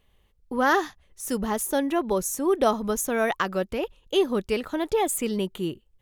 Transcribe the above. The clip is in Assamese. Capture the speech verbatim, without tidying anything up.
ৱাহ! সুভাষ চন্দ্ৰ বসুও দহ বছৰৰ আগতে এই হোটেলখনতে আছিল নেকি?